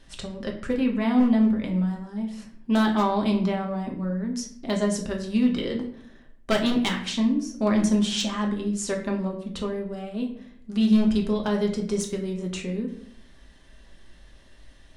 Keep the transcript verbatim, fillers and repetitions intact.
I've told a pretty round number in my life, not all in downright words, as I suppose you did, but in actions or in some shabby circumlocutory way, leading people either to disbelieve the truth